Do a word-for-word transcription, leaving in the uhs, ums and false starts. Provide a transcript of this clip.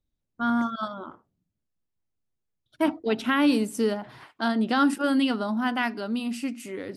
啊，哎，我插一句，嗯、你刚刚说的那个文化大革命是指